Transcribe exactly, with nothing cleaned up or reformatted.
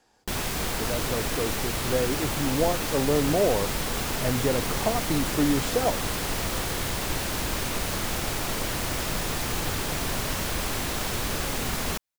So that's our show for today. If you want to learn more and get a copy for yourself,